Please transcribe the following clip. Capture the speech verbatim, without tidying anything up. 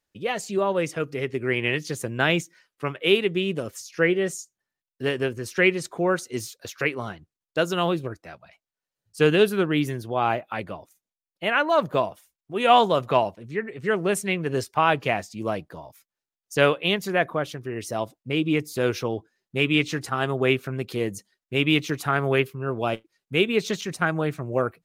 Yes, you always hope to hit the green, and it's just a nice from A to B. The straightest, the, the, the straightest course is a straight line. Doesn't always work that way. So those are the reasons why I golf, and I love golf. We all love golf. If you're if you're listening to this podcast, you like golf. So answer that question for yourself. Maybe it's social. Maybe it's your time away from the kids. Maybe it's your time away from your wife. Maybe it's just your time away from work.